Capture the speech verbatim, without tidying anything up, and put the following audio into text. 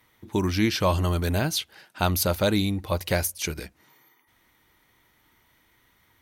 پروژه شاهنامه به نثر همسفر این پادکست شده.